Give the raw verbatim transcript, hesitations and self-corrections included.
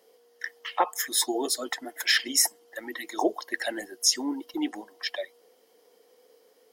Abflussrohre sollte man verschließen, damit der Geruch der Kanalisation nicht in die Wohnung steigt.